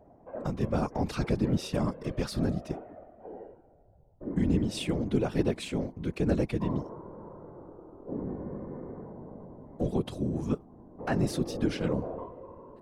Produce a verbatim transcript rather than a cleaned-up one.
Un débat entre académiciens et personnalités. Une émission de la rédaction de Canal Académie. On retrouve Anne Soty de Chalon.